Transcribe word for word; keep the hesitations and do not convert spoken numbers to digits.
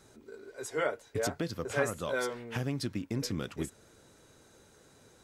es hört. It's ja? a bit of a das paradox, heißt, ähm, having to be intimate with